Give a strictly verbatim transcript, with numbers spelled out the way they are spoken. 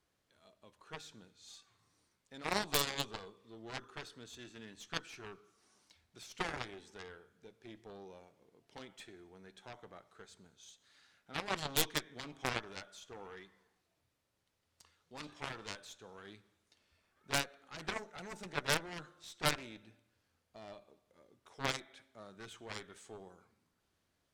of Christmas. And although the, the word Christmas isn't in Scripture, the story is there that people uh, point to when they talk about Christmas. And I want to look at one part of that story, one part of that story that I don't, I don't think I've ever studied uh, quite uh, this way before.